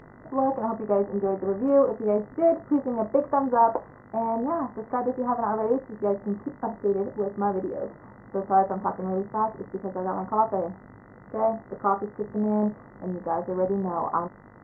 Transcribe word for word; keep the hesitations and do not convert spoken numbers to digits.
look, and I hope you guys enjoyed the review. If you guys did, please give me a big thumbs up, and yeah, subscribe if you haven't already, so you guys can keep updated with my videos. So sorry if I'm talking really fast, it's because I got my coffee. Okay, the coffee's kicking in, and you guys already know I'm